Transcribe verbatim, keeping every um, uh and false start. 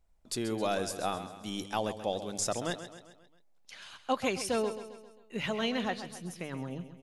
to was um, the Alec Baldwin settlement. Okay, so Helena Hutchinson's family